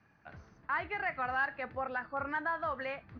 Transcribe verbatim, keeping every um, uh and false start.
Hay que recordar que por la jornada doble